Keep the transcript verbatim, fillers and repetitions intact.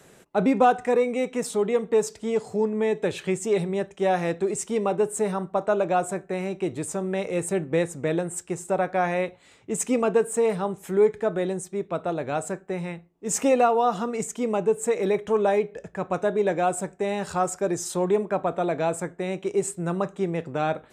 अभी बात करेंगे कि सोडियम टेस्ट की खून में तशख़ीसी अहमियत क्या है। तो इसकी मदद से हम पता लगा सकते हैं कि जिस्म में एसिड बेस बैलेंस किस तरह का है। इसकी मदद से हम फ्लूइड का बैलेंस भी पता लगा सकते हैं। इसके अलावा हम इसकी मदद से इलेक्ट्रोलाइट का पता भी लगा सकते हैं, ख़ासकर इस सोडियम का पता लगा सकते हैं कि इस नमक की मिक़दार